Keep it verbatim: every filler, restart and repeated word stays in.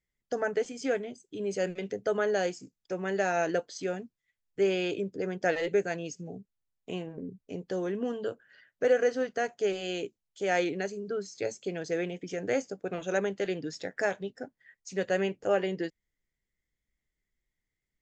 toman decisiones, inicialmente toman la, toman la, la opción de implementar el veganismo en, en todo el mundo, pero resulta que, que hay unas industrias que no se benefician de esto, pues no solamente la industria cárnica, sino también toda la industria